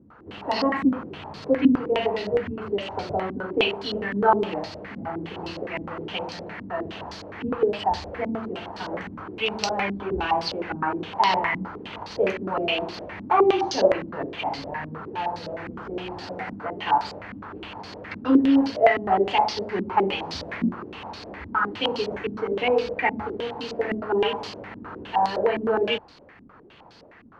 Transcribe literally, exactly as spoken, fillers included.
Perhaps putting together a good user proposal takes even longer than putting together the paper proposal. You will have plenty of time to revise, revise, revise, and take away any choices and the task. Indeed, uh, chapter with headings. I think it's, it's a very practical piece of advice uh, when you are